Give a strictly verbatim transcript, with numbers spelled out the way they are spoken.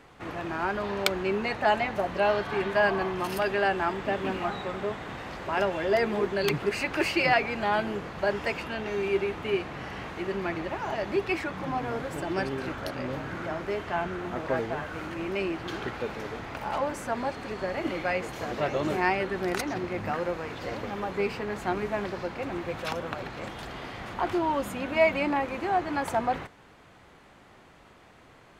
ನಾನು ನಿನ್ನೆ ತಾನೇ ಭದ್ರಾವತಿಯಿಂದ ನನ್ನ ಮೊಮ್ಮಗಳ ನಾಮಕರಣ ಮಾಡಿಕೊಂಡು ಭಾಳ ಒಳ್ಳೆಯ ಮೂಡ್ನಲ್ಲಿ ಖುಷಿ ಖುಷಿಯಾಗಿ ನಾನು ಬಂದ ತಕ್ಷಣ ನೀವು ಈ ರೀತಿ ಇದನ್ನು ಮಾಡಿದ್ರೆ ಡಿ ಕೆ ಶಿವಕುಮಾರ್ ಅವರು ಸಮರ್ಥರಿದ್ದಾರೆ. ಯಾವುದೇ ಕಾನೂನು ಹೋರಾಟ ಆಗಲಿ ಏನೇ ಇರಲಿ ಅವರು ಸಮರ್ಥರಿದ್ದಾರೆ, ನಿಭಾಯಿಸ್ತಾರೆ. ನ್ಯಾಯದ ಮೇಲೆ ನಮಗೆ ಗೌರವ ಇದೆ, ನಮ್ಮ ದೇಶದ ಸಂವಿಧಾನದ ಬಗ್ಗೆ ನಮಗೆ ಗೌರವ ಇದೆ. ಅದು ಸಿ ಬಿ ಐದು ಏನಾಗಿದೆಯೋ ಅದನ್ನು ಸಮರ್ಥ